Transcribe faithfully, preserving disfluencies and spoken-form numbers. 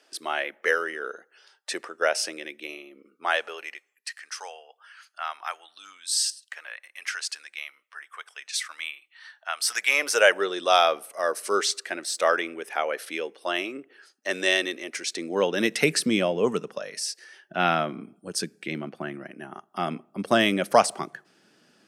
is my barrier to progressing in a game, my ability to, to control, um, I will lose kind of interest in the game pretty quickly just for me. Um, so the games that I really love are first kind of starting with how I feel playing, and then an interesting world. And it takes me all over the place. Um, what's a game I'm playing right now? Um, I'm playing a Frostpunk.